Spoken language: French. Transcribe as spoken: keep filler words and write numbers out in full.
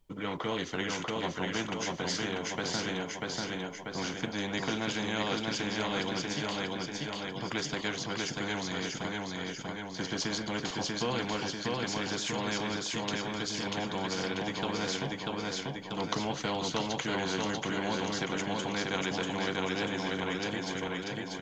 doublé encore, il fallait que je encore, il fallait que je donc je passe ingénieur, je passe ingénieur, je passe donc j'ai fait des, une école d'ingénieur spécialisée en aéronautique, donc l'ESTACA, je sais pas si tu connais, on est, je connais, on est, je connais, on est spécialisé dans les transports et moi j'ai fait une spécialisation en aéronautique, précisément dans la décarbonation, décarbonation, donc comment faire en sorte que les avions polluants, donc c'est vachement tourné vers les avions et vers les